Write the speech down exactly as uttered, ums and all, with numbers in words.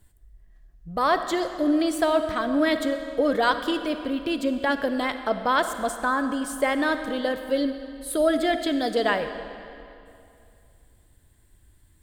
बाद इच उन्नी सौ ठानुए च, ओह् राखी ते प्रीति जिंटा कन्नै अब्बास मस्तान दी सैना थ्रिलर फिल्म सोल्जर च नजर आए।